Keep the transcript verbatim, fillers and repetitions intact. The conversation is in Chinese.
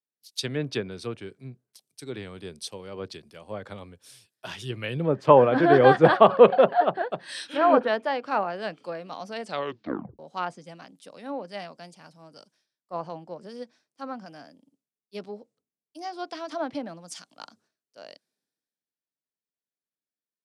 前面剪的时候觉得，嗯，这个脸有点臭，要不要剪掉？后来看到没有，啊，也没那么臭啦，就留着好了。没有，我觉得这一块我还是很龟毛，所以才会我花的时间蛮久。因为我之前有跟其他创作者沟通过，就是他们可能也不应该说他他们片没有那么长啦，对。